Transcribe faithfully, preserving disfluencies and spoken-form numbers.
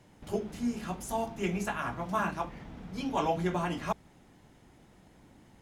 ทุกที่ครับซอกเตียงนี่สะอาดมากๆครับยิ่งกว่าโรงพยาบาลอีกครับ